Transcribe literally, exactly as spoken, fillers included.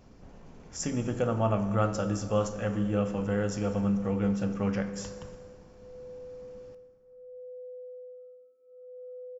Significant amount of grants are disbursed every year for various government programs and projects.